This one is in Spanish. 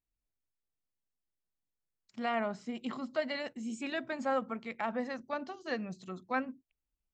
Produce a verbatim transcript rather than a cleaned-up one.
Claro, sí, y justo ayer, sí, sí lo he pensado, porque a veces, ¿cuántos de nuestros, cuán-